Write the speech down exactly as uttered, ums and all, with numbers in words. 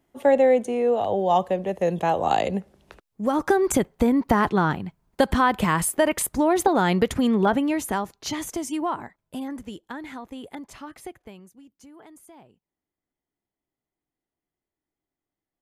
further ado, welcome to Thin Fat Line. Welcome to Thin Fat Line, the podcast that explores the line between loving yourself just as you are and the unhealthy and toxic things we do and say.